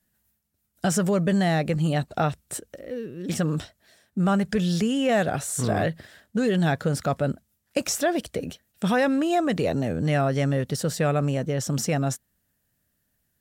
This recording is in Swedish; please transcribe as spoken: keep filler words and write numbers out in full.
Alltså vår benägenhet att liksom manipuleras mm. där, då är den här kunskapen extra viktig. För har jag med mig det nu när jag ger mig ut i sociala medier som senast